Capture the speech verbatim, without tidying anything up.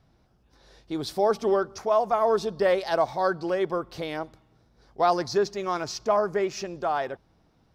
He was forced to work twelve hours a day at a hard labor camp while existing on a starvation diet.